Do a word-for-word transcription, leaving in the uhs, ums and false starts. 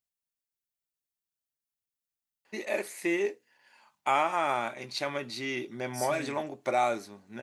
E é ser a a gente chama de memória de longo prazo, né.